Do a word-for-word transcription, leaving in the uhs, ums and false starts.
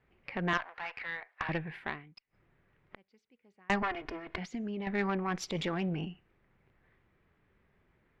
make a mountain biker out of a friend. That just because I want to do it doesn't mean everyone wants to join me.